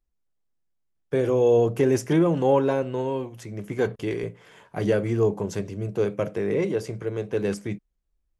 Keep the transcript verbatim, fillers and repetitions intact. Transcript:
Pero que le escriba un hola no significa que haya habido consentimiento de parte de ella, simplemente le ha escrito